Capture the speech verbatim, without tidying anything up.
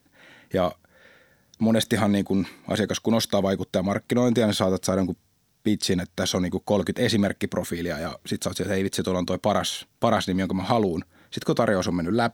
Ja monestihan niin kun asiakas, kun ostaa vaikuttajamarkkinointia, niin saatat saada niin pitchin, että tässä on niin kuin kolmekymmentä esimerkkiprofiilia ja sitten sä oot sieltä, että ei vitsi, tuolla on toi paras, paras nimi, jonka mä haluun. Sitten kun tarjous on mennyt läpi,